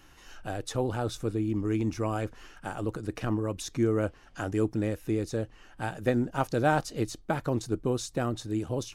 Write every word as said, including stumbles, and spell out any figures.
uh, Toll House for the Marine Drive, uh, a look at the Camera Obscura and the Open Air Theatre. Uh, then after that, it's back onto the bus down to the Horse